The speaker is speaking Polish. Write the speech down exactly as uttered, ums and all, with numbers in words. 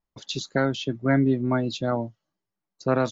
wciskały się głębiej w moje ciało, coraz